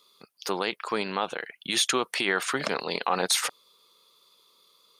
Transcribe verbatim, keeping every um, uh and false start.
the late Queen Mother, used to appear frequently on its front.